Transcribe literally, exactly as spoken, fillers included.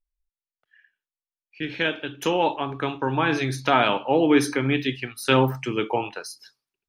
He had a tough, uncompromising style, always committing himself to the contest.